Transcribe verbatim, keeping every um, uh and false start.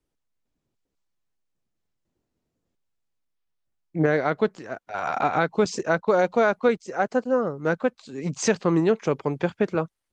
Mais à, à quoi, t- à, à- à quoi, c'est- à quoi, à quoi, à quoi, il t- attends, attends, mais à quoi t- il te sert ton mignon, tu vas prendre perpète là?